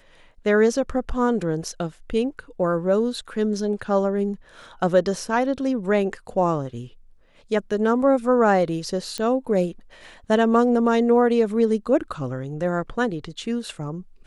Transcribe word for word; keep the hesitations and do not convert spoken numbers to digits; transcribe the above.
There is a preponderance of pink or rose-crimson coloring of a decidedly rank quality, yet the number of varieties is so great that among the minority of really good coloring there are plenty to choose from,